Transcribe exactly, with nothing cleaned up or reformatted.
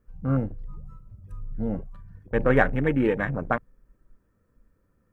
อืมอืมเป็นตัวอย่างที่ไม่ดีเลยนะเหมือนตั้ง